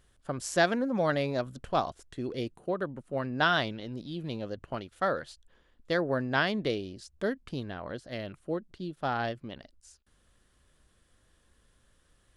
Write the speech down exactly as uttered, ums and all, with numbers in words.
from seven in the morning of the twelfth to a quarter before nine in the evening of the twenty-first, there were nine days, thirteen hours, and forty-five minutes.